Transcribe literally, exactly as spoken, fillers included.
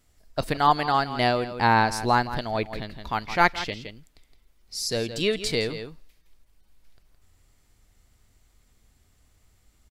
a phenomenon known as lanthanoid con contraction. So due to